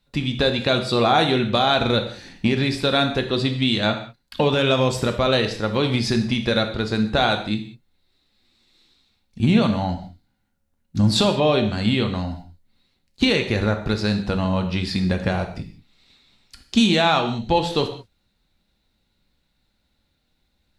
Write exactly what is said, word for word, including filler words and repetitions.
attività di calzolaio, il bar, il ristorante e così via? O della vostra palestra? Voi vi sentite rappresentati? Io no. Non so voi, ma io no. Chi è che rappresentano oggi i sindacati? Chi ha un posto